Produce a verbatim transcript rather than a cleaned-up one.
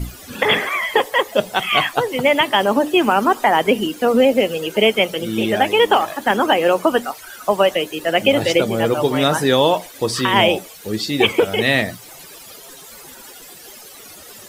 もしね、なんかあの欲しいも余ったらぜひ調布 エフエム にプレゼントにしていただけると、畑野が喜ぶと覚えておいていただけると嬉しいなと思います。喜びますよ。欲しいも、はい、美味しいですからね。